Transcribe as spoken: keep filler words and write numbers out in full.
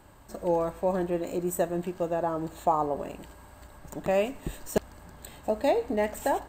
or four hundred eighty-seven people that I'm following. Okay, so okay, next up,